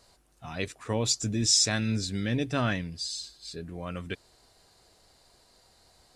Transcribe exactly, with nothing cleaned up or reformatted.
"I've crossed these sands many times," said one of the